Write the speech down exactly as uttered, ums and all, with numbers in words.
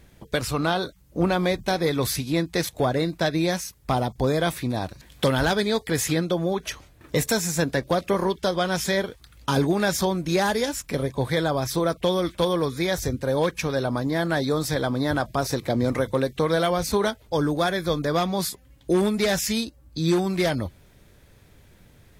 Personal, una meta de los siguientes cuarenta días para poder afinar. Tonalá ha venido creciendo mucho. Estas sesenta y cuatro rutas van a ser, algunas son diarias, que recoge la basura todo, todos los días, entre ocho de la mañana y once de la mañana pasa el camión recolector de la basura, o lugares donde vamos un día sí y un día no.